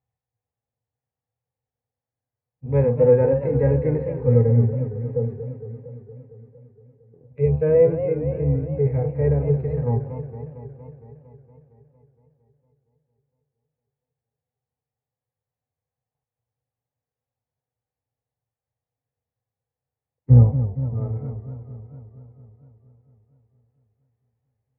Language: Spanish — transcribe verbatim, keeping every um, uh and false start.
Bueno, pero ya la, ti- ya la tienes en color encendido, entonces piensa en, en, en dejar caer algo y que se rompa. No, no, no, no.